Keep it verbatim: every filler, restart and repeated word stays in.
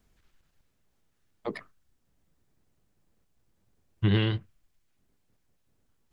Okay. Hmm.